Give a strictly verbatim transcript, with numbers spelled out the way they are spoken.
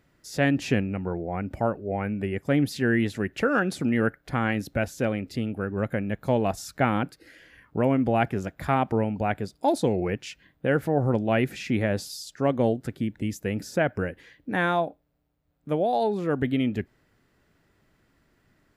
Ascension number one, part one. The acclaimed series returns from New York Times bestselling teen Greg Rucka and Nicola Scott. Rowan Black is a cop. Rowan Black is also a witch. Therefore, her life, she has struggled to keep these things separate. Now, the walls are beginning to